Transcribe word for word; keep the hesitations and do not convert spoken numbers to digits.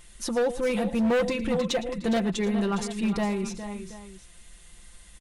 So all three had been more deeply dejected than ever during the last few days.